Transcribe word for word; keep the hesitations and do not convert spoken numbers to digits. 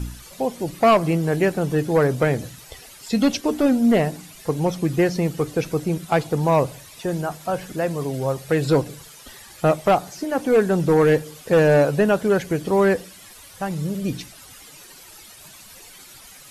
Pavlin në letrën drejtuar Hebrejve. Si do të shpëtojmë ne, për të mos kujdesemi për këtë shpëtim aq të madh që na është lajmëruar prej Zotit. Pra, si natyra lëndore dhe natyra shpirtërore ka një ligj.